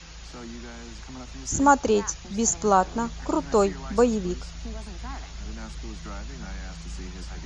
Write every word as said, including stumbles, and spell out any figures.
Смотреть бесплатно крутой боевик.